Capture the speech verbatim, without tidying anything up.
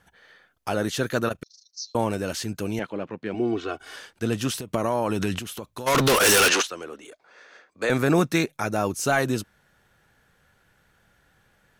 alla ricerca della perfezione, della sintonia con la propria musa, delle giuste parole, del giusto accordo e della giusta melodia. Benvenuti ad Outsiders.